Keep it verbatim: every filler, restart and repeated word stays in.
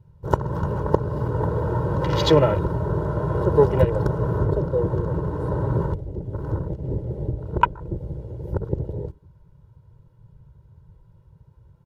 貴重な、ちょっと大きなります。ちょっと大きなります。